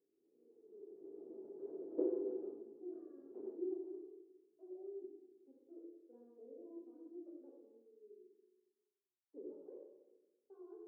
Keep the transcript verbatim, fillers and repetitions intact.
Ôi ôi, thật sự là cái có những cái vận động kiểu động ấy to ấy.